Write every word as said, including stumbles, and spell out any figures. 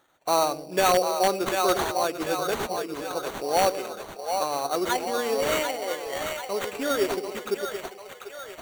Um, now, on the first slide, you had mentioned that you were public blogging. Uh, I was curious. I was curious if you could